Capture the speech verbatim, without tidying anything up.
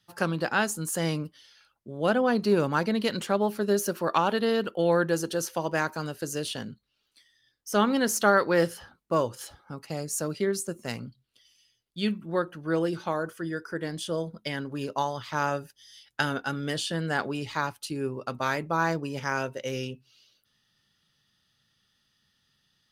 coming to us and saying, what do I do? Am I going to get in trouble for this if we're audited, or does it just fall back on the physician? So I'm going to start with both. Okay. So here's the thing. You worked really hard for your credential, and we all have a, a mission that we have to abide by. We have a